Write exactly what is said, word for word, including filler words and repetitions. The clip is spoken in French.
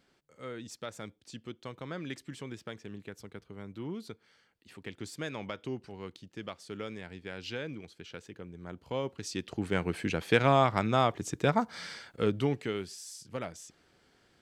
Euh, il se passe un petit peu de temps quand même. L'expulsion d'Espagne, c'est mille quatre cent quatre-vingt-douze. Il faut quelques semaines en bateau pour quitter Barcelone et arriver à Gênes, où on se fait chasser comme des malpropres, essayer de trouver un refuge à Ferrare, à Naples, et cetera. Euh, donc, euh, voilà, c'est